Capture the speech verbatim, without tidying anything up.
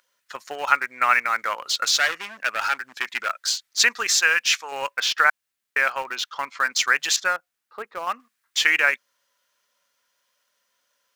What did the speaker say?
for four hundred ninety-nine dollars, a saving of one hundred fifty bucks. Simply search for Australian Shareholders Conference Register, click on two-day